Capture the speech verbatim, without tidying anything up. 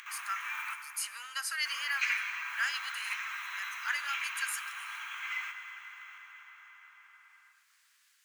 スタみたいな感じ、自分がそれで選べるライブでやるやつ、あれがめっちゃ好きで。